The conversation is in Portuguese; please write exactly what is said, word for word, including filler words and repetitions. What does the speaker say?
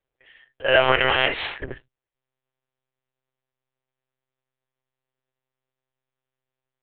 Era bom demais.